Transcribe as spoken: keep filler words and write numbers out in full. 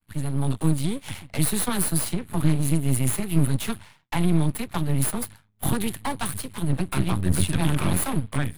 prise allemande Audi. Elles se sont associées pour réaliser des essais d'une voiture alimentée par de l'essence produite en partie par des bactéries. Ah, par des bactéries. Super intéressant. Ouais.